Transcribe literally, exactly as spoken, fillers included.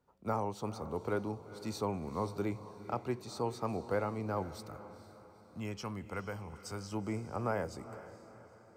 Nahol som sa dopredu, stisol mu nozdry a pritisol sa mu perami na ústa. Niečo mi prebehlo cez zuby a na jazyk.